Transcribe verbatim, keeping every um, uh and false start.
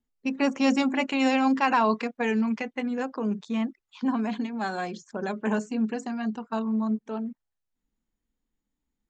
¿Qué crees? Que yo siempre he querido ir a un karaoke, pero nunca he tenido con quién, y no me he animado a ir sola, pero siempre se me ha antojado un montón.